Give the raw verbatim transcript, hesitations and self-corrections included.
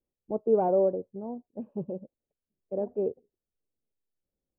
motivadores, ¿no? Creo que